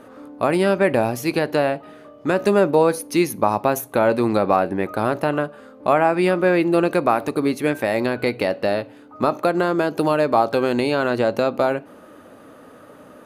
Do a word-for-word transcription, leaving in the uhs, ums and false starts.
और यहाँ पे डार्सी कहता है मैं तुम्हें बहुत चीज़ वापस कर दूंगा बाद में, कहा था ना। और अभी यहाँ पे इन दोनों के बातों के बीच में फैंग आके कहता है माफ़ करना मैं तुम्हारे बातों में नहीं आना चाहता, पर